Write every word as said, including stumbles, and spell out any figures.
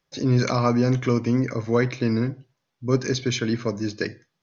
In his Arabian clothing of white linen, bought especially for this day.